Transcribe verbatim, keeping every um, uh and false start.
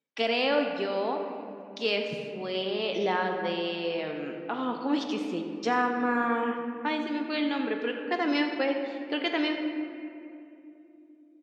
Creo yo que fue la de, oh, ¿cómo es que se llama? Ay, se me fue el nombre, pero creo que también fue, creo que también